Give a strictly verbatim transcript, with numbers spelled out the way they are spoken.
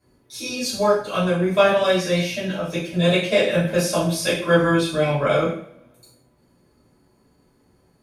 Keyes worked on the revitalization of the Connecticut and Passumpsic Rivers Railroad.